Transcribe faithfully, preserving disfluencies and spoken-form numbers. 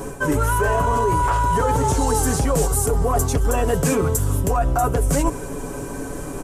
Big family, yo, the choice is yours, so what you plan to do? What other thing?